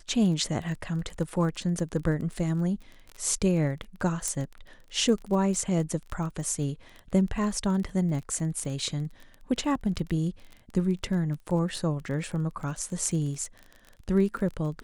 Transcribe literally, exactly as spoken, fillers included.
change that had come to the fortunes of the Burton family, stared, gossiped, shook wise heads of prophecy, then passed on to the next sensation, which happened to be the return of four soldiers from across the seas, three crippled,